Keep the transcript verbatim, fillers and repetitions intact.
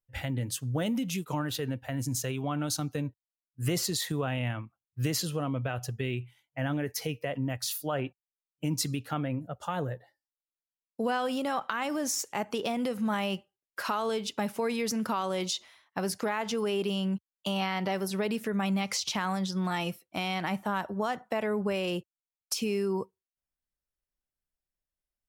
independence. When did you garner that independence and say, you want to know something? This is who I am. This is what I'm about to be. And I'm going to take that next flight into becoming a pilot. Well, you know, I was at the end of my college, my four years in college, I was graduating and I was ready for my next challenge in life. And I thought, what better way to